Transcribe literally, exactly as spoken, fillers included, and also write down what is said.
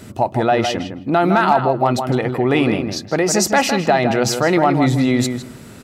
population, no matter what one's political leanings. But it's especially dangerous for anyone whose views